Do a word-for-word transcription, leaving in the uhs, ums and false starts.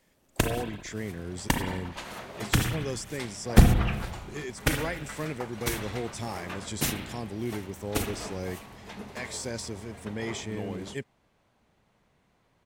quality trainers, and it's just one of those things. It's like it's been right in front of everybody the whole time. It's just been convoluted with all this like excess of information. Noise. It